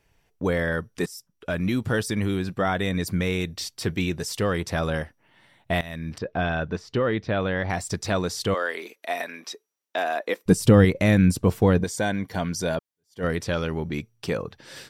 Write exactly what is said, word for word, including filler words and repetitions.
where this a new person who is brought in is made to be the storyteller, and uh, the storyteller has to tell a story. And uh, if the story ends before the sun comes up, the storyteller will be killed.